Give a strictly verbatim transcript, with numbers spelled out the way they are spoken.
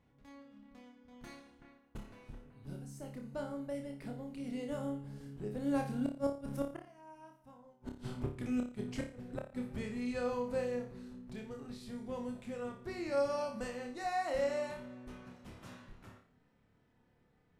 Love is like a bomb, baby, come on, get it on. Living like a love with an iPhone. Looking like a trip, like a video van. Demolition woman, can I be your man? Yeah.